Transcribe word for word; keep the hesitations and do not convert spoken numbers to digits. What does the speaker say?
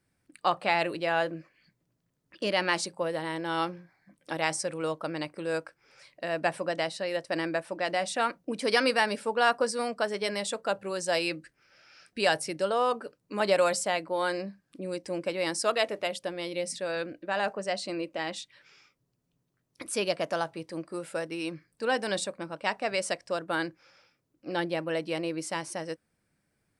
akár ugye a érem másik oldalán a, a rászorulók, a menekülők befogadása, illetve nem befogadása. Úgyhogy amivel mi foglalkozunk, az egy ennél sokkal prózaibb piaci dolog. Magyarországon nyújtunk egy olyan szolgáltatást, ami egyrésztről vállalkozásindítás, cégeket alapítunk külföldi tulajdonosoknak a ká ká vé szektorban, nagyjából egy ilyen évi száz-százötven